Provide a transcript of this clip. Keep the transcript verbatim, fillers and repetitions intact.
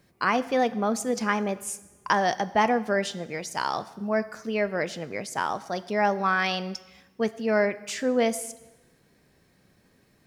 I feel like most of the time it's a, a better version of yourself, a more clear version of yourself. Like you're aligned with your truest